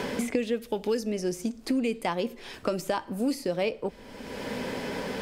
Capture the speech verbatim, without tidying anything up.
ce que je propose, mais aussi tous les tarifs. Comme ça, vous serez au